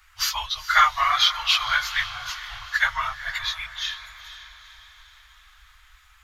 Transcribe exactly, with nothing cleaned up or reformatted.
Photo cameras also have removable camera magazines.